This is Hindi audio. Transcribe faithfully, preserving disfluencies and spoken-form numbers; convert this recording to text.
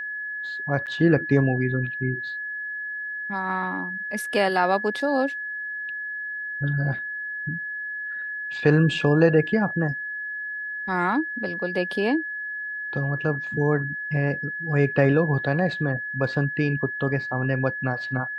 अच्छी लगती है मूवीज उनकी। हाँ, इसके अलावा पूछो और। अ, फिल्म शोले देखी है आपने? हाँ बिल्कुल, देखिए। तो मतलब वो ए, वो एक डायलॉग होता है ना इसमें, बसंती इन कुत्तों के सामने मत नाचना।